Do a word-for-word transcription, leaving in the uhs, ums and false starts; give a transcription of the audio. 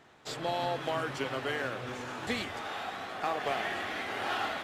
Small margin of error. Feet out of bounds.